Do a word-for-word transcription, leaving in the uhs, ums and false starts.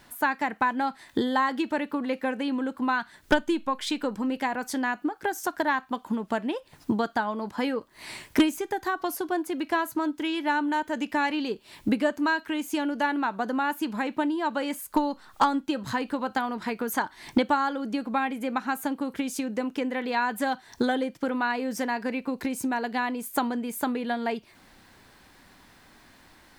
साकार पार्न लागि परेको उल्लेख गर्दै मुलुकमा प्रतिपक्षीको भूमिका रचनात्मक र सकारात्मक हुनुपर्ने बताउनुभयो। कृषि तथा पशुपन्छी विकास मन्त्री रामनाथ अधिकारीले विगतमा कृषि अनुदानमा बदमाशी भए पनि अब यसको अन्त्य भएको बताउनु भएको छ। नेपाल उद्योग वाणिज्य महासंघको कृषि उद्यम केन्द्रले आज ललितपुरमा आयोजना गरेको कृषिमा लगानी सम्बन्धी सम्मेलनलाई